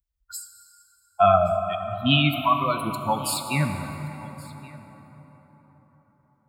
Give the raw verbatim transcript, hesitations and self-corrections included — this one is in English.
Uh, he popularized what's called scam.